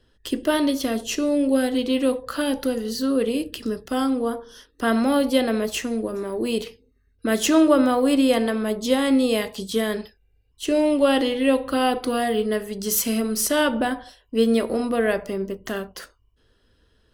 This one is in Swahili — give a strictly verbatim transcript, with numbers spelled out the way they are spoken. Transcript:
Kipande cha chungwa lililokatwa vizuri kimepangwa pamoja na machungwa mawili. Machungwa mawili yana majani ya kijani. Chungwa lililokatwa lina vijisehemu saba vyenye umbo la pembe tatu.